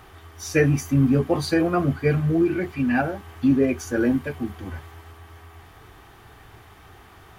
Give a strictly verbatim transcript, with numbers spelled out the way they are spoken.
Se distinguió por ser una mujer muy refinada y de excelente cultura.